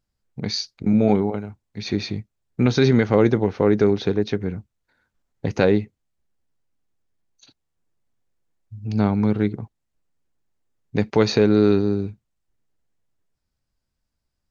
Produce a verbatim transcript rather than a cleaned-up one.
Es muy bueno. Y sí, sí. No sé si mi favorito por favorito dulce de leche, pero está ahí. No, muy rico. Después el...